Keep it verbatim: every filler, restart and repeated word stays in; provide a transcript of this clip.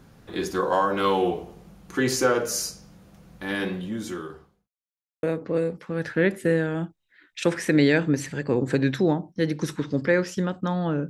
is there are no presets and user. Pour, pour être honnête, c'est, euh, je trouve que c'est meilleur, mais c'est vrai qu'on fait de tout, hein. Il y a du couscous complet aussi maintenant. Euh,